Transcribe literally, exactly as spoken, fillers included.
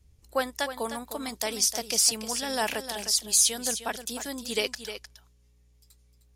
Cuenta con un comentarista que simula la retransmisión del partido en directo.